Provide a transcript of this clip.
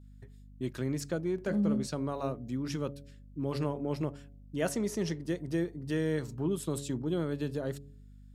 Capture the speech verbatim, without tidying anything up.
je klinická dieta, mm-hmm. ktorá by sa mala využívať možno, možno ja si myslím, že kde, kde, kde v budúcnosti budeme vedieť aj v